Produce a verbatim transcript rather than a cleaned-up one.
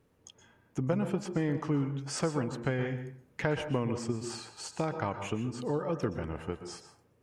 The benefits may include severance pay, cash bonuses, stock options, or other benefits.